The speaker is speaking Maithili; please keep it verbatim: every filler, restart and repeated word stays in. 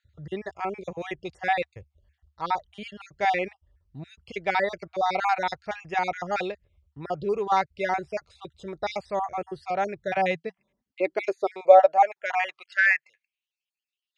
भिन्न अंग होइत छथि आ ई लोकनि मुख्य गायक द्वारा राखल जा रहल मधुर वाक्यांशक सूक्ष्मता सँ अनुसरण करैत एकर संवर्धन करैत छथि।